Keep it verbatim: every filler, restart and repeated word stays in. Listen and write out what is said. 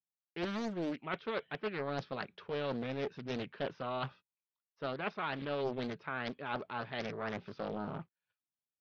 It usually my truck. I think it runs for like twelve minutes, and then it cuts off. So that's how I know when the time I've, I've had it running for so long.